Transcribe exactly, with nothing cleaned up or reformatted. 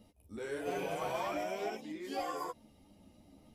Let